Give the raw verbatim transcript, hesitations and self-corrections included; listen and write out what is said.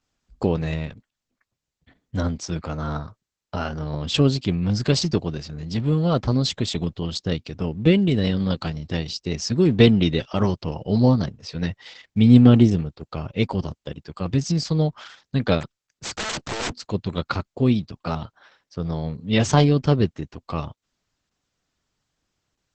こうね、なんつうかな。あの、正直難しいとこですよね。自分は楽しく仕事をしたいけど、便利な世の中に対してすごい便利であろうとは思わないんですよね。ミニマリズムとかエコだったりとか、別にその、なんか、スカートを持つことがかっこいいとか、その、野菜を食べてとか、